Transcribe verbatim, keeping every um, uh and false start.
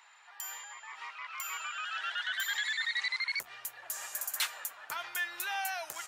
I'm in love with